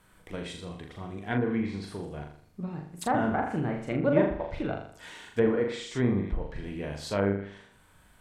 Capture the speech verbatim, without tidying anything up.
populations are declining and the reasons for that. Right, it sounds um, fascinating. Were yeah. they popular? They were extremely popular, yeah. So